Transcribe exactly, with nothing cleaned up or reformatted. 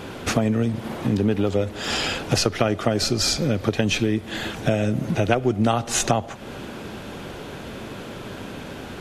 refinery in the middle of a, a supply crisis, uh, potentially, uh, that that would not stop